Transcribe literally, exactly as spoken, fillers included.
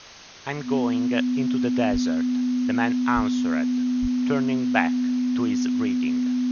"I'm going into the desert," the man answered, turning back to his reading.